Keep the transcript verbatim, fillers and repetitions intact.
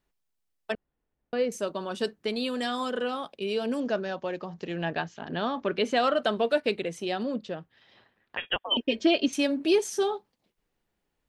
Eso, como yo tenía un ahorro y digo, nunca me voy a poder construir una casa, ¿no? Porque ese ahorro tampoco es que crecía mucho. Dije, che, ¿y si empiezo